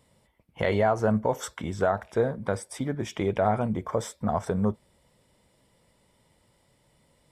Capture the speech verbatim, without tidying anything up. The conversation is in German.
Herr Jarzembowski sagte, das Ziel bestehe darin, die Kosten auf den Nutzen